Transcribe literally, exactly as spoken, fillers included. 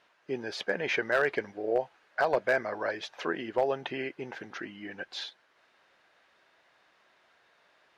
In the Spanish-American War, Alabama raised three volunteer infantry units.